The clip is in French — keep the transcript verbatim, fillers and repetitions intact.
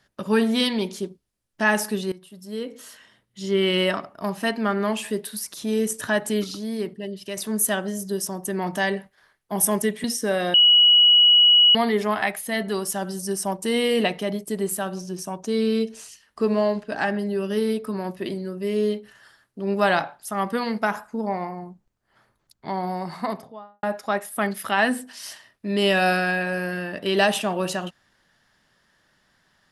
relié, mais qui est pas ce que j'ai étudié. J'ai, en fait, maintenant, je fais tout ce qui est stratégie et planification de services de santé mentale. En santé plus, euh, comment les gens accèdent aux services de santé, la qualité des services de santé, comment on peut améliorer, comment on peut innover. Donc voilà, c'est un peu mon parcours en, en, en trois, trois, cinq phrases. Mais euh, et là, je suis en recherche.